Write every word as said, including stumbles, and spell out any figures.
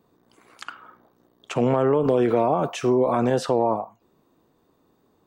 정말로 너희가 주 안에서와